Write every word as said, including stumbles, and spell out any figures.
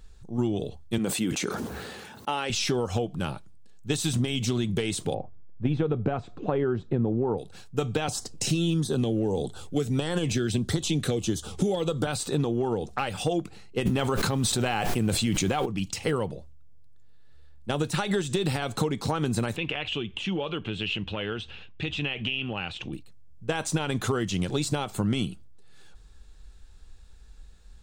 rule in the future? I sure hope not. This is Major League Baseball. These are the best players in the world, the best teams in the world, with managers and pitching coaches who are the best in the world. I hope it never comes to that in the future. That would be terrible. Now, the Tigers did have Cody Clemens and I think actually two other position players pitch in that game last week. That's not encouraging, at least not for me.